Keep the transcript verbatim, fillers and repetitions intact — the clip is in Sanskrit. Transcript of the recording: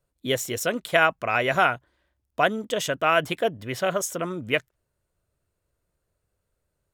यस्य संख्या प्रायः पञ्चशताधिकद्विसहस्रं व्यक्